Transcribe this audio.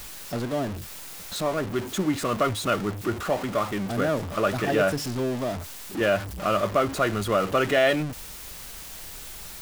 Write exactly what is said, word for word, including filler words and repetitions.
How's it going? So I like, we're two weeks on a bounce now, we're, we're properly back into I know. it. I like the it, yeah. This is over. Yeah, about time as well. But again,